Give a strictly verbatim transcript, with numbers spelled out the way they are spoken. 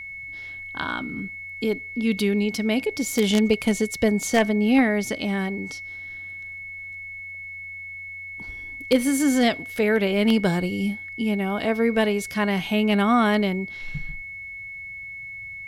um, it you do need to make a decision because it's been seven years and this isn't fair to anybody. You know, everybody's kind of hanging on, and